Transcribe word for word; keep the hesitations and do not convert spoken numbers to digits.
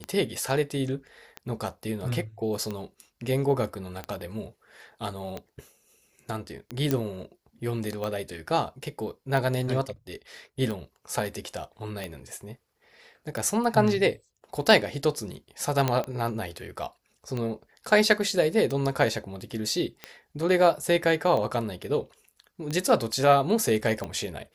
定義されているのかっていうのは結構その言語学の中でもあのなんていう議論を呼んでる話題というか結構長年にわたって議論されてきた問題なんですね。だからそんな感じで答えが一つに定まらないというか、その解釈次第でどんな解釈もできるし、どれが正解かは分かんないけど実はどちらも正解かもしれない